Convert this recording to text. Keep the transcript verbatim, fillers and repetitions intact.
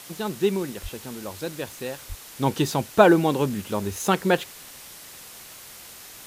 vient démolir chacun de leurs adversaires, n'encaissant pas le moindre but lors des cinq matchs